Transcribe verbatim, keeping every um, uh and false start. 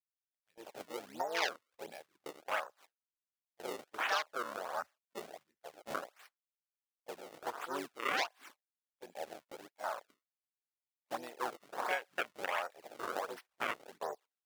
And it's to give more than everybody else. So it's to suffer more than everybody else. It is to sleep less than everybody else. And it is to set the bar as what is possible